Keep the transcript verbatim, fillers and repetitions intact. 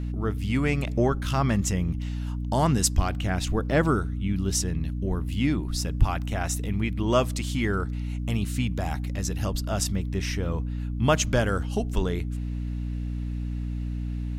reviewing, or commenting on this podcast wherever you listen or view said podcast, and we'd love to hear any feedback as it helps us make this show much better, hopefully.